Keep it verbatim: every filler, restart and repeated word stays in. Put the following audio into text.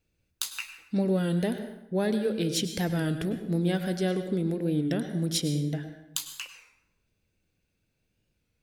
Mu Rwanda waliyo ekittabantu mu myaka gya lukumi mu lwenda mu kyenda.